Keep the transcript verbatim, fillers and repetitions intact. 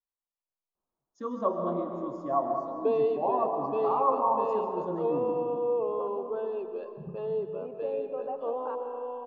Você usa alguma rede social assim, de Baby, fotos e tal, baby, ou você não baby, usa nenhuma? oh, baby, baby, E tem baby, toda essa parte oh.